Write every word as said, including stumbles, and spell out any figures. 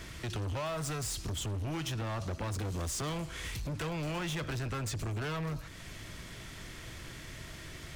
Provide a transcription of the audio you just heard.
Vitor Rosas, professor Rude, da, da pós-graduação. Então, hoje, apresentando esse programa,